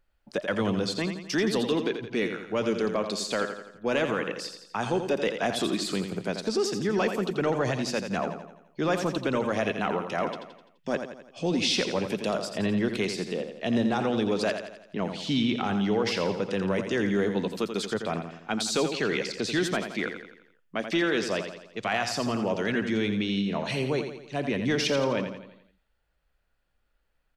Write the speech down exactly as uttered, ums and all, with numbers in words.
that everyone listening dreams a little bit bigger, whether they're about to start whatever it is. I hope that they absolutely swing for the fence. Because listen, your life wouldn't have been over had he said no. Your life wouldn't have been over had it not worked out. But holy shit, what if it does? And in your case, it did. And then not only was that, you know, he on your show, but then right there, you're able to flip the script on him. I'm so curious, because here's my fear. My fear is like, if I ask someone while they're interviewing me, you know, hey, wait, can I be on your show? And